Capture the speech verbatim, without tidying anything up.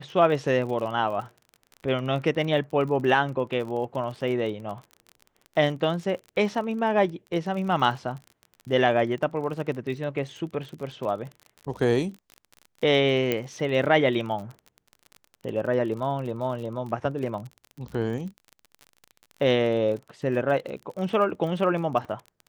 suave se desboronaba. Pero no es que tenía el polvo blanco que vos conocéis de ahí, no. Entonces, esa misma, galle- esa misma masa de la galleta polvorosa que te estoy diciendo que es súper, súper suave, Ok. eh, se le raya limón. Se le raya limón, limón, limón, bastante limón. Ok. Eh, se le raya, eh, con un solo, con un solo limón basta.